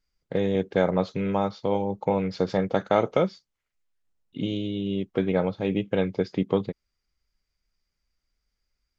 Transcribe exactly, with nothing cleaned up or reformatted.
Eh, te armas un mazo con sesenta cartas y pues digamos hay diferentes tipos